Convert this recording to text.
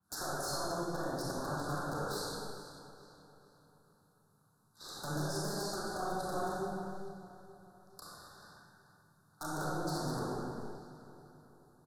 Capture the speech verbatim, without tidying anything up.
tried so many things to quench my thirst. And this is for twenty twenty. I'm going to